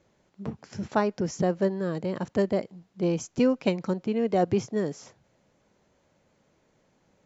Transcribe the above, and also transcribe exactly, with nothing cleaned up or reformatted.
book five to seven lah then after that they still can continue their business